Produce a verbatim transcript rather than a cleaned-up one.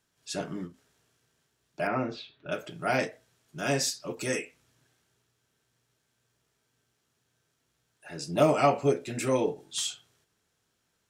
Something balanced, left and right. Nice. Okay. Has no output controls.